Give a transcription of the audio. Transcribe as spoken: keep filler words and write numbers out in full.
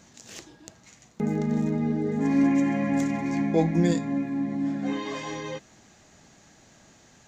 অগ্নি